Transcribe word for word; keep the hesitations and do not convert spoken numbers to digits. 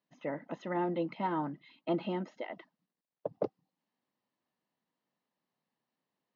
a surrounding town, and Hampstead.